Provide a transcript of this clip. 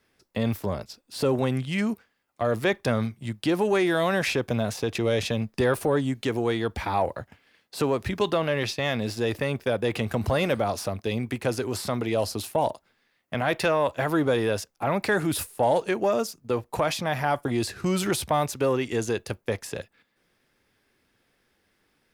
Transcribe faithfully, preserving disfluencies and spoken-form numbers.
influence. So when you are a victim, you give away your ownership in that situation, therefore you give away your power. So what people don't understand is they think that they can complain about something because it was somebody else's fault. And I tell everybody this, I don't care whose fault it was. The question I have for you is, whose responsibility is it to fix it?